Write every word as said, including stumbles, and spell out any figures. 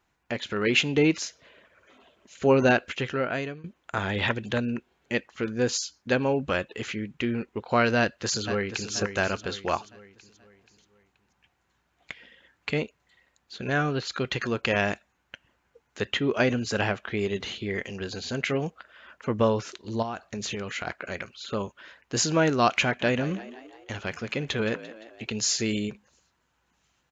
expiration dates for that particular item. I haven't done it for this demo, but if you do require that, this is where you can set that up as well. Okay, so now let's go take a look at the two items that I have created here in Business Central for both lot and serial track items. So this is my lot tracked item, and if I click into it, you can see